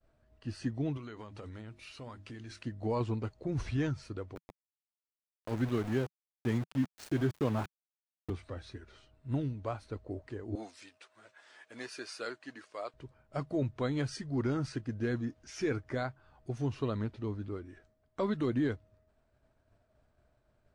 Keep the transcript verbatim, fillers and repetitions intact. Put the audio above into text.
que, segundo levantamentos, são aqueles que gozam da confiança da população. A ouvidoria tem que selecionar seus parceiros. Não basta qualquer ouvido. É necessário que, de fato, acompanhe a segurança que deve cercar o funcionamento da ouvidoria. A ouvidoria